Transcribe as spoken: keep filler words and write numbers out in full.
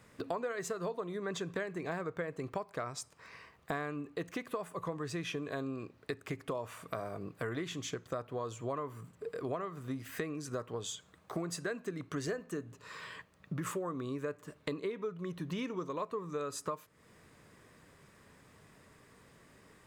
On there I said, hold on, you mentioned parenting. I have a parenting podcast. And it kicked off a conversation, and it kicked off um, a relationship that was one of one of the things that was coincidentally presented before me that enabled me to deal with a lot of the stuff